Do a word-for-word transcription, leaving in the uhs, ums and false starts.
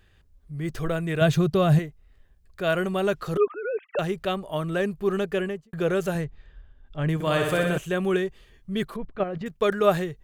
मी थोडा निराश होतो आहे, कारण मला खरोखरच काही काम ऑनलाइन पूर्ण करण्याची गरज आहे आणि वाय फाय नसल्यामुळे मी खूप काळजीत पडलो आहे.